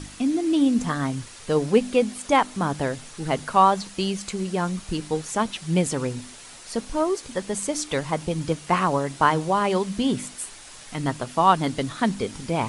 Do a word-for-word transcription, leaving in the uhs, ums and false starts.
In the meantime, the wicked stepmother, who had caused these two young people such misery, supposed that the sister had been devoured by wild beasts, and that the fawn had been hunted to death.